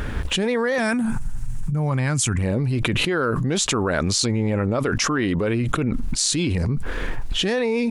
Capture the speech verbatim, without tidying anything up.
Jenny Wren. No one answered him. He could hear Mister Wren singing in another tree, but he couldn't see him. Jenny,